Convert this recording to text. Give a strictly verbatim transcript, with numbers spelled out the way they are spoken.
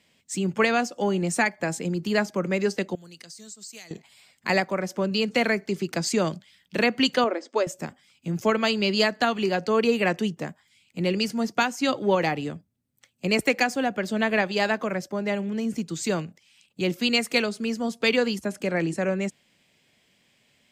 sin pruebas o inexactas emitidas por medios de comunicación social, a la correspondiente rectificación, réplica o respuesta, en forma inmediata, obligatoria y gratuita, en el mismo espacio u horario. En este caso, la persona agraviada corresponde a una institución, y el fin es que los mismos periodistas que realizaron este